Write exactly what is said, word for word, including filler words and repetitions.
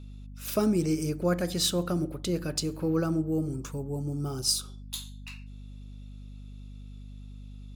Famire ekwata kisooka mu kuteekateeka obulamu bw'omuntu obw'omu maaso.